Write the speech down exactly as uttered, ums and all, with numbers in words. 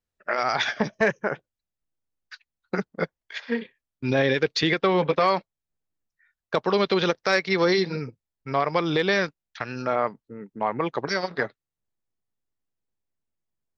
आ, नहीं नहीं, तो ठीक है, तो बताओ। कपड़ों में तो मुझे लगता है कि वही नॉर्मल ले लें, ठंडा नॉर्मल कपड़े, और क्या।